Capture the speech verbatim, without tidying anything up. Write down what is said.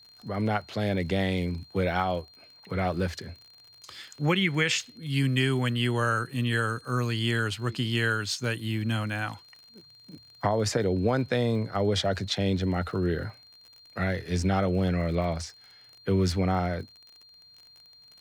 I'm not playing a game without without lifting. What do you wish you knew when you were in your early years, rookie years, that you know now? I always say the one thing I wish I could change in my career, right, is not a win or a loss. It was when I